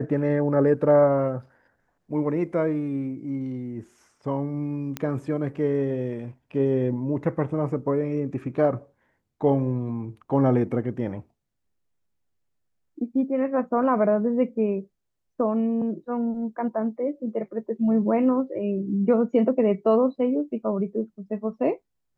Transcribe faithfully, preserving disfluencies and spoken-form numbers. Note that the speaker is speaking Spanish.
tiene una letra muy bonita y, y son canciones que, que muchas personas se pueden identificar con, con la letra que tienen. Y sí, tienes razón, la verdad es de que son, son cantantes, intérpretes muy buenos. Eh, yo siento que de todos ellos, mi favorito es José José.